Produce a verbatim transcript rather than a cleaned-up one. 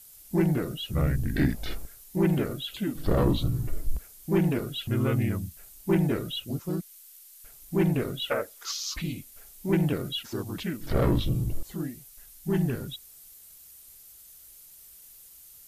Windows ninety-eight, Windows two thousand, Windows Millennium, Windows Wither, Windows X P, Windows Server two thousand three, Windows